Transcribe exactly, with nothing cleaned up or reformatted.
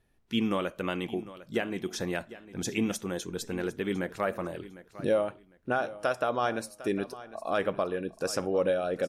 pinnoille tämän niin kuin jännityksen ja tämmöisen innostuneisuudesta näille Devil May Cry-faneille. Joo. No, tästä mainostettiin nyt aika paljon nyt tässä vuoden aikana.